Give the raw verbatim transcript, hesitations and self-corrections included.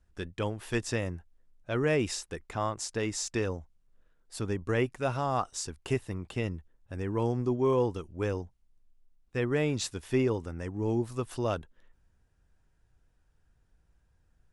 that don't fit in, a race that can't stay still. So they break the hearts of kith and kin, and they roam the world at will. They range the field and they rove the flood,